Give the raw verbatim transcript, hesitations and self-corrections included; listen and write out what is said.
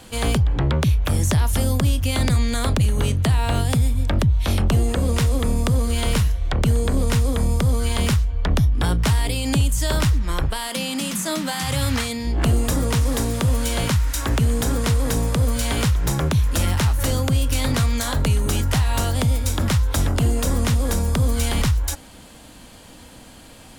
Cause I feel weak and I'm not me without you, yeah, you, yeah. My body needs some, my body needs some vitamin. You, yeah, you, yeah. Yeah, I feel weak and I'm not me without you, yeah.